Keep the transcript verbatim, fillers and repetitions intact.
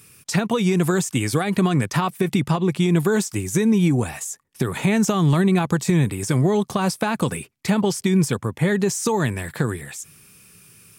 Temple University is ranked among the top fifty public universities in the U S Through hands-on learning opportunities and world-class faculty, Temple students are prepared to soar in their careers.